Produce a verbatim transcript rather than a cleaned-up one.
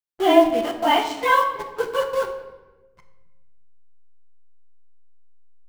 Thêm thì nó quá sốc.